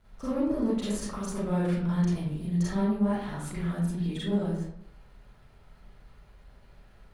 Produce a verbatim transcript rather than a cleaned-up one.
Clorinda lived just across the road from Aunt Emmy in a tiny white house behind some huge willows.